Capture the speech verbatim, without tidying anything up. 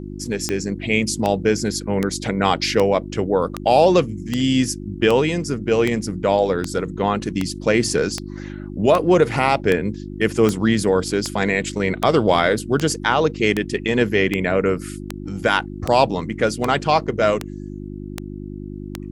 businesses and paying small business owners to not show up to work. All of these billions of billions of dollars that have gone to these places, what would have happened if those resources, financially and otherwise, were just allocated to innovating out of that problem? Because when I talk about